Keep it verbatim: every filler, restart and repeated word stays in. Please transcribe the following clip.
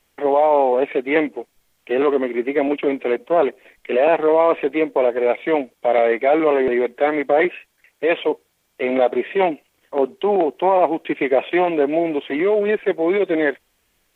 robado ese tiempo, que es lo que me critican muchos intelectuales, que le haya robado ese tiempo a la creación para dedicarlo a la libertad de mi país, eso en la prisión obtuvo toda la justificación del mundo. Si yo hubiese podido tener